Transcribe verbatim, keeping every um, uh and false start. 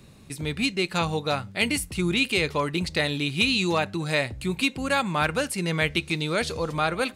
में भी देखा होगा। एंड इस थ्योरी के अकॉर्डिंग स्टैनली ही युआतू है, क्योंकि पूरा मार्वल सिनेमैटिक यूनिवर्स और मार्वल